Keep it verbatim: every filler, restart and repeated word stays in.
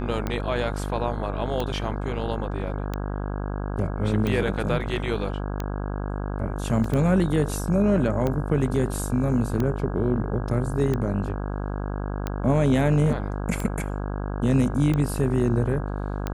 örneği Ajax falan var ama o da şampiyon olamadı yani. Ya şimdi bir yere zaten kadar geliyorlar. Yani Şampiyonlar Ligi açısından öyle. Avrupa Ligi açısından mesela çok o, o tarz değil bence. Ama yani yani, yani iyi bir seviyelere